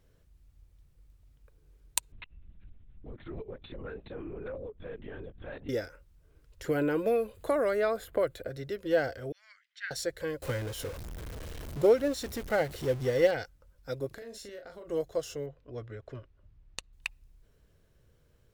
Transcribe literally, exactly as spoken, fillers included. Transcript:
Yeah. To Anamo, Ko Royal Sport at the Dibia, a war second coin so. Golden City Park, Yabiaya, a go can see a hodo coso, Wabrekum.